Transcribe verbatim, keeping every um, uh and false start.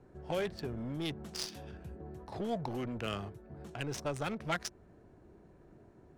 Heute mit Co-Gründer eines rasant wachsenden